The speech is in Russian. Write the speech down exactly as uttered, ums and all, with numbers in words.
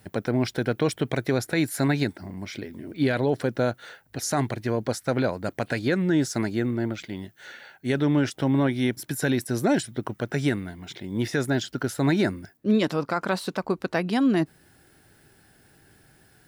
потому что это то, что противостоит саногенному мышлению. И Орлов это сам противопоставлял, да, патогенное и саногенное мышление. Я думаю, что многие специалисты знают, что такое патогенное мышление. Не все знают, что такое саногенное. Нет, вот как раз все такое патогенное.